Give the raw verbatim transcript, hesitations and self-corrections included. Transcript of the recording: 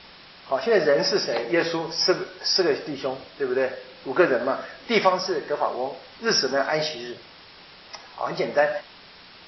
好，现在人是谁？耶稣四个四个弟兄，对不对？五个人嘛。地方是格法翁，日子呢安息日。好，很简单。